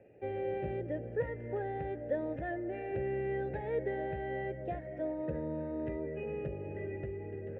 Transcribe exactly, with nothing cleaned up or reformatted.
De fleuve dans un mur et de carton.